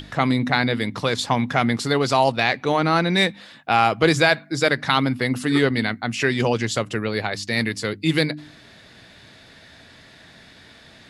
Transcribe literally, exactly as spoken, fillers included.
coming kind of and Cliff's homecoming. So there was all that going on in it. Uh, but is that is that a common thing for you? I mean, I'm, I'm sure you hold yourself to really high standards. So even